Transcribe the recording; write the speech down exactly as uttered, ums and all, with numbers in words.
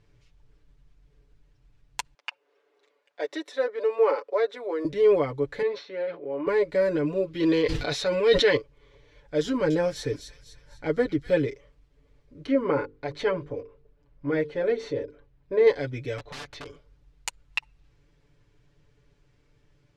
Atitira binom a waji wɔn din wɔ agokanhye wɔ man Ghana mu bi ne Asamoah Gyan, Azuma Nelson, Abedi Pele, Gima Acheampong, Michael Essien ne Abigail Kwarteng.